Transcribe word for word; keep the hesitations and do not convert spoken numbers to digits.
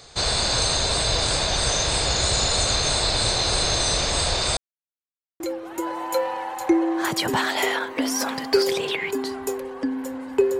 Radio Parleur, le son de toutes les luttes.